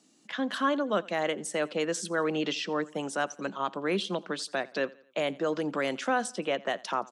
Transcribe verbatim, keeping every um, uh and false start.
can kind of look at it and say, okay, this is where we need to shore things up from an operational perspective and building brand trust to get that top